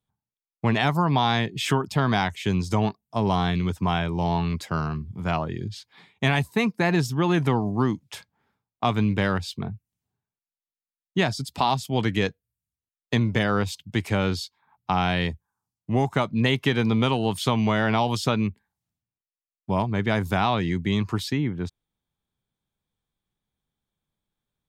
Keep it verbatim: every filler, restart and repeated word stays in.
whenever my short-term actions don't align with my long-term values. And I think that is really the root of embarrassment. Yes, it's possible to get embarrassed because I woke up naked in the middle of somewhere and all of a sudden, well, maybe I value being perceived as.